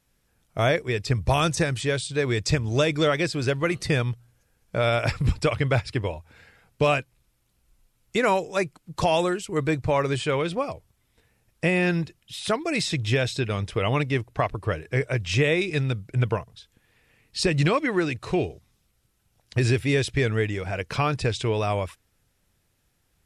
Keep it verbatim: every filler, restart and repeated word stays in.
All right, we had Tim Bontemps yesterday. We had Tim Legler. I guess it was everybody Tim uh, talking basketball. But, you know, like callers were a big part of the show as well. And somebody suggested on Twitter, I want to give proper credit, a, a Jay in the in the Bronx said, you know what would be really cool is if E S P N Radio had a contest to allow a